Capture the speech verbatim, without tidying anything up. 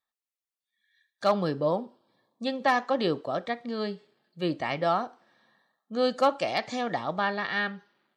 Câu mười bốn. Nhưng ta có điều quở trách ngươi, vì tại đó ngươi có kẻ theo đạo Ba-la-am,